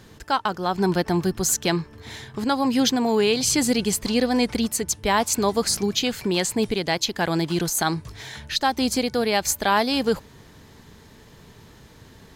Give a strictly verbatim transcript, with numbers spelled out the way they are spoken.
О главном в этом выпуске. В Новом Южном Уэльсе зарегистрированы тридцать пять новых случаев местной передачи коронавируса. Штаты и территории Австралии в их